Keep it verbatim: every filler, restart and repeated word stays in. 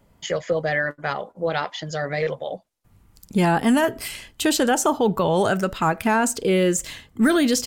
she'll feel better about what options are available. Yeah. And that, Tricia, that's the whole goal of the podcast, is really just